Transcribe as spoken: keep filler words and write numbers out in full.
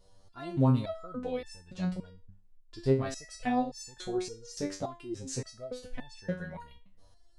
I am wanting a herd boy, said the gentleman, to take my six cows, six horses, six donkeys, and six goats to pasture every morning.